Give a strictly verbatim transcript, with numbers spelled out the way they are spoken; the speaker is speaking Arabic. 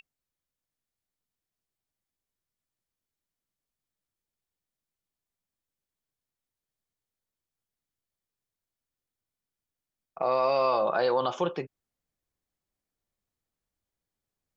اه ايوه، نافوره.